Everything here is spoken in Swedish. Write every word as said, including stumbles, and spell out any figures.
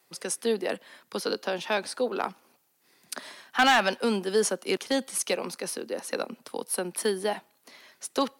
studier på Södertörns högskola. Han har även undervisat i kritiska romska studier sedan tjugohundratio. Stort